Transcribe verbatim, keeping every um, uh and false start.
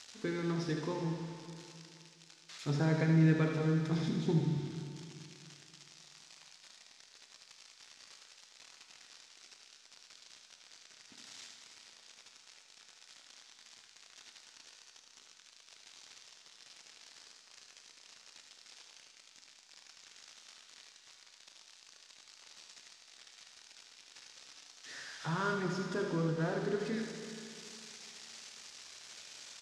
pero no sé cómo. O sea, acá en mi departamento. Ah, me hiciste acordar, creo que